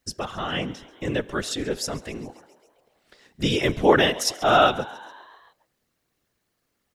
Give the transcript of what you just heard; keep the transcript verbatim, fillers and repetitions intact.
behind in the pursuit of something more. The importance of